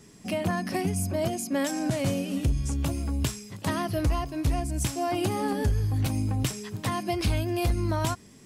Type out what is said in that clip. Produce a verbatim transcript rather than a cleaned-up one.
Get our Christmas memories. I've been wrapping presents for you. I've been hanging more